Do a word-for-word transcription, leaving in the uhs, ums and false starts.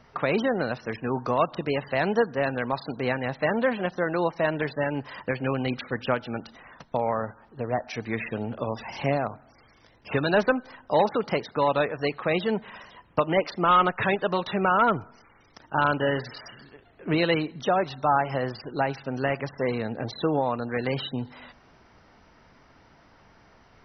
equation, and if there's no God to be offended, then there mustn't be any offenders, and if there are no offenders, then there's no need for judgment or the retribution of hell. Humanism also takes God out of the equation, but makes man accountable to man, and is really judged by his life and legacy and, and so on in relation